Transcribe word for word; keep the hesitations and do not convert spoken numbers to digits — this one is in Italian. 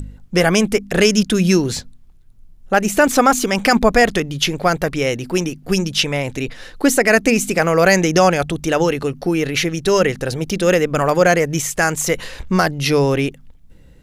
veramente ready to use. La distanza massima in campo aperto è di cinquanta piedi, quindi quindici metri. Questa caratteristica non lo rende idoneo a tutti i lavori con cui il ricevitore e il trasmettitore debbano lavorare a distanze maggiori.